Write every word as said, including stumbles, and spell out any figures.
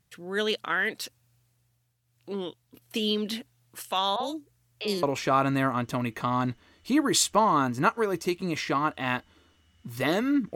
really aren't themed fall. A little shot in there on Tony Khan. He responds, not really taking a shot at them